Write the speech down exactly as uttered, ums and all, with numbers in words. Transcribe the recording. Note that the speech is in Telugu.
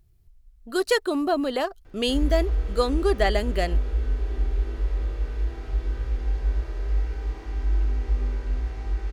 గుచకుంభముల మీఁదఁ గొంగు దలఁగన్